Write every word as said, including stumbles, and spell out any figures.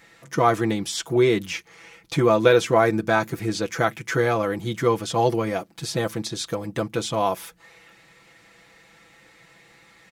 driver named Squidge to uh, let us ride in the back of his uh, tractor trailer, and he drove us all the way up to San Francisco and dumped us off.